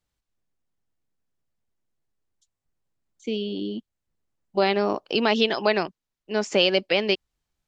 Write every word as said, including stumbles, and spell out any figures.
Sí, bueno, imagino, bueno, no sé, depende.